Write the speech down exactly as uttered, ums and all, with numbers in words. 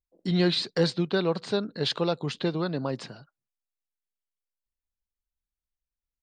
Inoiz ez dute lortzen eskolak uste duen emaitza.